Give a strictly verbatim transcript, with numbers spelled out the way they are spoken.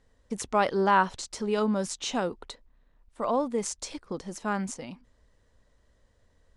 Fitzbright laughed till he almost choked, for all this tickled his fancy.